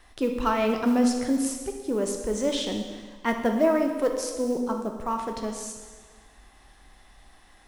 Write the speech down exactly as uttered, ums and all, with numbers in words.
occupying a most conspicuous position at the very footstool of the prophetess.